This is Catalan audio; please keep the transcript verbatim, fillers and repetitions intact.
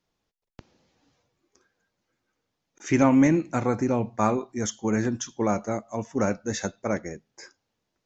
Finalment es retira el pal i es cobreix amb xocolata el forat deixat per aquest.